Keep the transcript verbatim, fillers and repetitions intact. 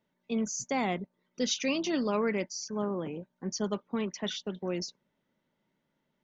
Instead, the stranger lowered it slowly until the point touched the boy's